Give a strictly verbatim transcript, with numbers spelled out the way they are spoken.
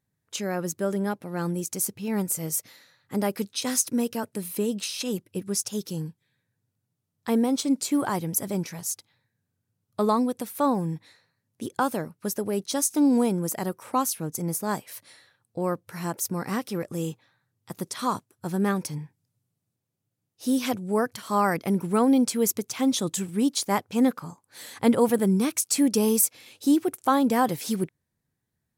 I was building up around these disappearances, and I could just make out the vague shape it was taking. I mentioned two items of interest. Along with the phone, the other was the way Justin Nguyen was at a crossroads in his life, or perhaps more accurately, at the top of a mountain. He had worked hard and grown into his potential to reach that pinnacle, and over the next two days, he would find out if he would